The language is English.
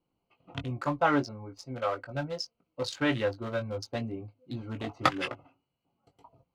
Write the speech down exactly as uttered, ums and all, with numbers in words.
In comparison with similar economies, Australia's government spending is relatively low.